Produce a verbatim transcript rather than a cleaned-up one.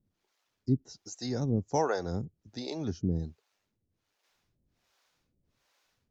It's the other foreigner, the Englishman.